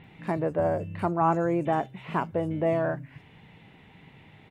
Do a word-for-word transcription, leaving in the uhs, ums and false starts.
kind of the camaraderie that happened there.